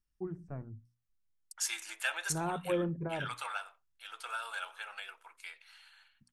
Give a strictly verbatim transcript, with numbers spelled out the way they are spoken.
Ulsan. Sí, literalmente es como Nada puede el, el entrar. otro lado, el otro lado del agujero negro, porque